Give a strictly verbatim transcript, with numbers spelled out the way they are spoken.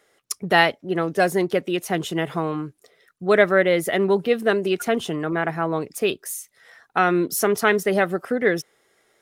that, you know, doesn't get the attention at home, whatever it is, and we'll give them the attention no matter how long it takes. Um, sometimes they have recruiters